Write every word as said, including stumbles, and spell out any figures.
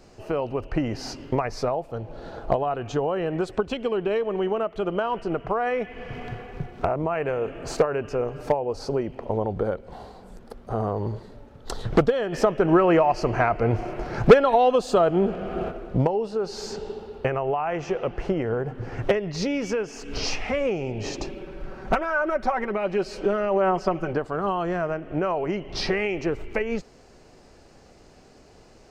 filled with peace myself and a lot of joy. And this particular day when we went up to the mountain to pray, I might have started to fall asleep a little bit. Um, but then something really awesome happened. Then all of a sudden, Moses and Elijah appeared, and Jesus changed. I'm not, I'm not talking about just, uh, well, something different. Oh, yeah, that, no, he changed. His face